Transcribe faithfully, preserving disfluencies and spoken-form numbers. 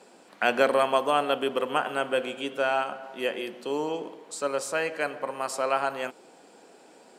agar Ramadan lebih bermakna bagi kita, yaitu selesaikan permasalahan yang